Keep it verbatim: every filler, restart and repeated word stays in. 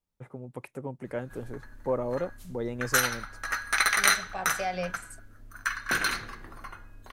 es como un poquito complicado, entonces por ahora voy en ese momento. Y esos parciales.